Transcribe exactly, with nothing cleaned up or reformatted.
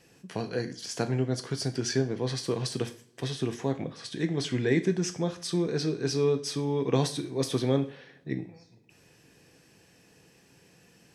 Das darf mich nur ganz kurz interessieren, weil was hast du, hast du da, was hast du davor gemacht? Hast du irgendwas Relatedes gemacht zu, also, also zu, oder hast du, weißt du, was ich meine? Irgend-